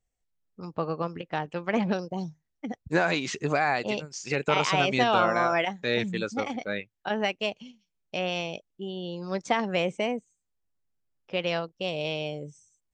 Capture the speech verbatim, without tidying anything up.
Un poco complicada tu pregunta. No, y s- ah, tiene Eh, un cierto a, a eso razonamiento, vamos, ¿verdad? ¿verdad? Sí, filosófico ahí. O sea que, eh, y muchas veces creo que es.